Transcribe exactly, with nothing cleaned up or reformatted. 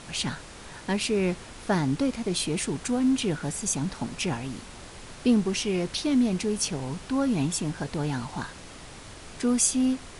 上，而是反对他的学术专制和思想统治而已，并不是片面追求多元性和多样化。朱熹